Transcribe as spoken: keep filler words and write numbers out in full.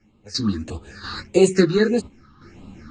Este viernes